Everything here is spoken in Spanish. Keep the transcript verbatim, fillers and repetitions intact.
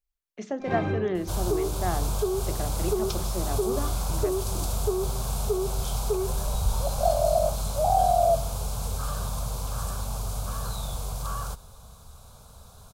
Esta alteración en el estado mental se caracteriza por ser aguda y reversible.